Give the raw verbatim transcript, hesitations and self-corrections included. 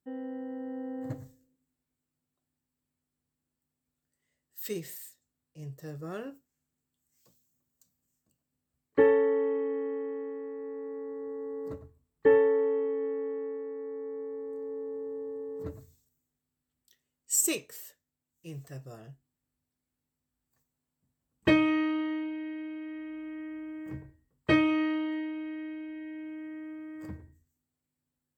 Fifth interval. Sixth interval.